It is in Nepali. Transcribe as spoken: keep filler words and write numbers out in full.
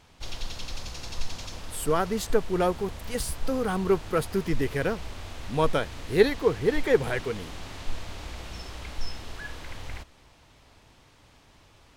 स्वादिष्ट पुलाउको त्यस्तो राम्रो प्रस्तुति देखेर म त हेरेको हेरेकै भएको नि।